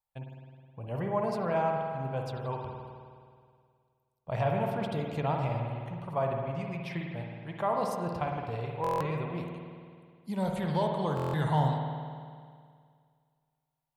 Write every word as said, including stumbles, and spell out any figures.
and when everyone is around and the beds are open. By having a first aid kit on hand, you can provide immediately treatment regardless of the time of day or day of the week. You know, if you're local or near home,